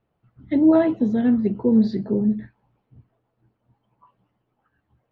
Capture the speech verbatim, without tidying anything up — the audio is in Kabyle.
Anwa ay teẓram deg umezgun?